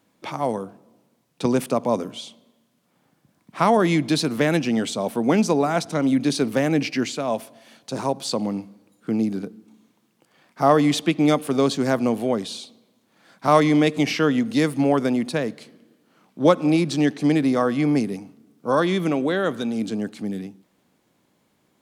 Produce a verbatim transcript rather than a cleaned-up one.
power to lift up others? How are you disadvantaging yourself? Or when's the last time you disadvantaged yourself to help someone who needed it? How are you speaking up for those who have no voice? How are you making sure you give more than you take? What needs in your community are you meeting? Or are you even aware of the needs in your community?